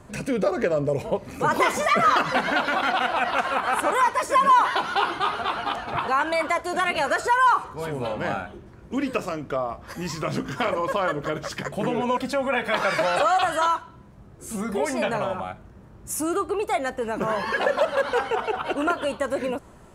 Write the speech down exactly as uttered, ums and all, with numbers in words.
タトゥーだらけなんだろう。私だろそれ私だろ顔面タトゥーだらけ私だろ。そうだね。瓜田さんか西田のかあのサーヤの彼しか子供の基調ぐらい書いてあるぞ。そうだぞ。すごいんだからお前。数読みたいになってんだからうまくいった時の